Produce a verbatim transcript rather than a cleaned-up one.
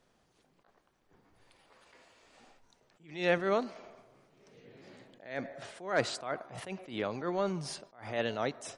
Evening, everyone. Um, before I start, I think the younger ones are heading out